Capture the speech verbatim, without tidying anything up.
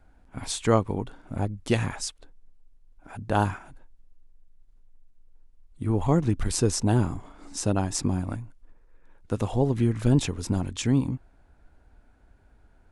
I struggled. I gasped. I died. "You will hardly persist now," said I, smiling, "that the whole of your adventure was not a dream."